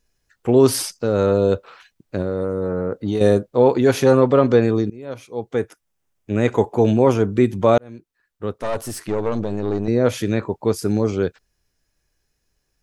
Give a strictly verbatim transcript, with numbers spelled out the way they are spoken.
plus uh, uh, je o, još jedan obrambeni linijaš, opet neko ko može biti barem rotacijski obrambeni linijaš i neko ko se može